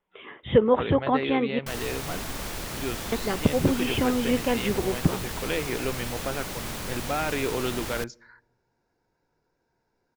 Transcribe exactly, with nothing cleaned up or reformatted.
Ce morceau contient la proposition musicale du groupe. Lo mismo pasa con el barrio o los lugares